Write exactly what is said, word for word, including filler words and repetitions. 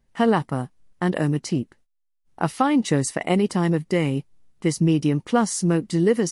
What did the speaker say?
Jalapa, and Ometepe. A fine choice for any time of day, this medium plus smoke delivers